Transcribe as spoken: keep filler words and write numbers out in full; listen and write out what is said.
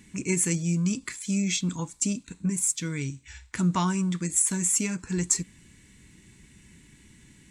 is a unique fusion of deep mystery combined with socio-political